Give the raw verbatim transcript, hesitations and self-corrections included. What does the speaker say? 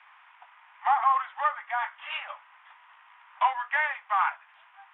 My oldest brother got killed over gang violence.